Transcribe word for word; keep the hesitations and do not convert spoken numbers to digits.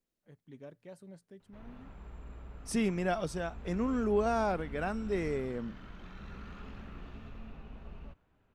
explicar qué hace un stage manager? Sí, mira, o sea, en un lugar grande